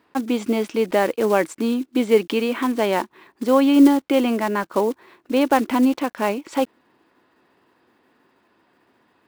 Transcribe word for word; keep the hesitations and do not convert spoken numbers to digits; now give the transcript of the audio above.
business leader एवार्ड्सनि बिजिरगिरि हान्जाया जयैनो तेलेंगानाखौ बे बान्थानि थाखाय सायख'